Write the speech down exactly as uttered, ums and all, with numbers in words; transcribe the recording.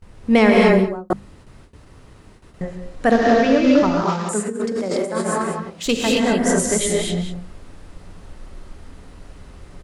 Mary, but of the real cause the root of their disaster she had no suspicion.